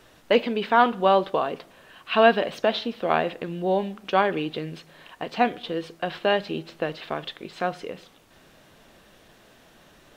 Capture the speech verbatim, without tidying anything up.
They can be found worldwide, however especially thrive in warm, dry regions at temperatures of thirty to thirty-five degrees Celsius.